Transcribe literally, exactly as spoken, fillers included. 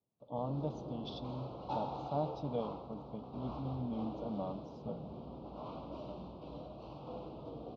On the station that Saturday was the evening news announcer.